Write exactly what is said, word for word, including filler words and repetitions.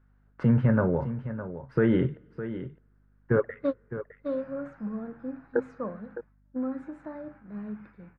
今天的我，今天的我，所以所以对对。He was born in Israel, Merseyside died in